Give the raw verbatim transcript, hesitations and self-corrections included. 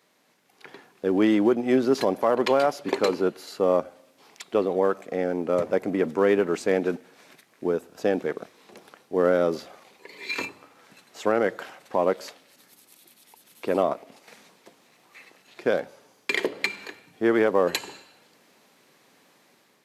We wouldn't use this on fiberglass because it uh, doesn't work, and uh, that can be abraded or sanded with sandpaper. Whereas ceramic products cannot. Okay, here we have our